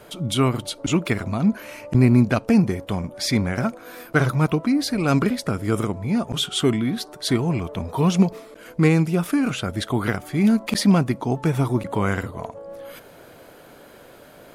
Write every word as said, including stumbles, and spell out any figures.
Τζορτζ Ζούκερμαν, ενενήντα πέντε ετών σήμερα, πραγματοποίησε λαμπρή σταδιοδρομία ως σολίστ σε όλο τον κόσμο, με ενδιαφέρουσα δισκογραφία και σημαντικό παιδαγωγικό έργο.